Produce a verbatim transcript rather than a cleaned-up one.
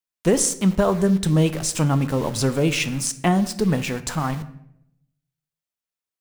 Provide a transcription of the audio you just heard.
This impelled them to make astronomical observations and to measure time.